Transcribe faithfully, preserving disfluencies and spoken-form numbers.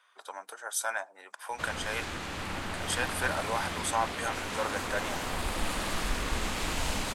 ل تمنتاشر سنة، يعني بوفون كان شايل كان شايل فرقة لوحده وصعد بيها من الدرجة التانية.